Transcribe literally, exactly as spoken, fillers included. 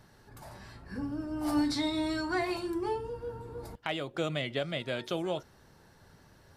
只为你。还有歌美人美的周若。